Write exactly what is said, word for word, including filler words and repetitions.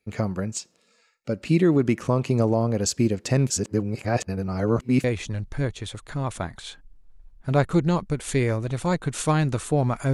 encumbrance, but Peter would be clunking along at a speed of ten in an irrigation and purchase of Carfax, and I could not but feel that if I could find the former owner